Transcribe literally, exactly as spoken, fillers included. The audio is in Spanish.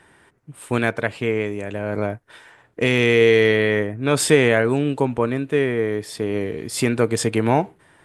Fue una tragedia, la verdad. Eh, no sé, algún componente se, siento que se quemó.